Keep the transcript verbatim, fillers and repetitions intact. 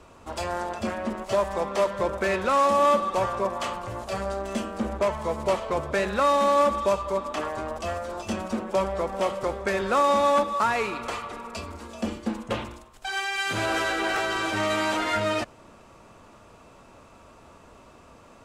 Poco poco pelo poco, poco poco pelo poco, poco poco pelo hay.